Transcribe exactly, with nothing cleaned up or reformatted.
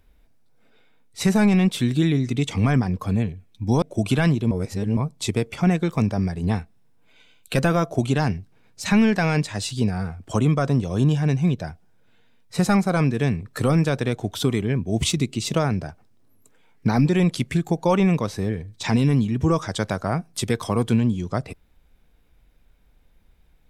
세상에는 즐길 일들이 정말 많거늘 무엇 고기란 이름 어웨스를 뭐 집에 편액을 건단 말이냐. 게다가 고기란 상을 당한 자식이나 버림받은 여인이 하는 행위다. 세상 사람들은 그런 자들의 곡소리를 몹시 듣기 싫어한다. 남들은 기필코 꺼리는 것을 자네는 일부러 가져다가 집에 걸어두는 이유가 돼.